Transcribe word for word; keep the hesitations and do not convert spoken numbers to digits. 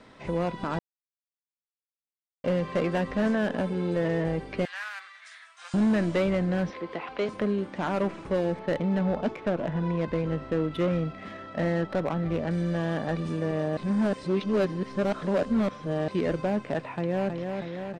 حوار مع فإذا كان الكلام مهما بين الناس لتحقيق التعارف فإنه أكثر أهمية بين الزوجين، طبعا لأن الزوج هو الصراخ هو النص في إرباك الحياة